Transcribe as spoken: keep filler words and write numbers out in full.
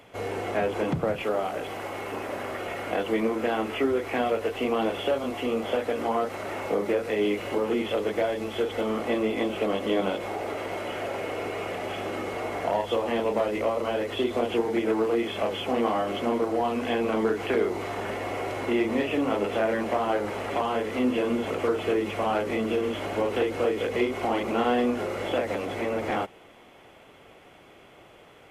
has been pressurized. As we move down through the count at the T-minus seventeen second mark, we'll get a release of the guidance system in the instrument unit. Also handled by the automatic sequencer will be the release of swing arms number one and number two. The ignition of the Saturn five five engines, the first stage five engines, will take place at eight point nine seconds in the count.